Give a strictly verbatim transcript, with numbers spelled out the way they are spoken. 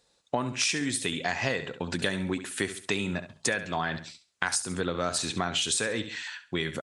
On Tuesday, ahead of the game week fifteen deadline, Aston Villa versus Manchester City, with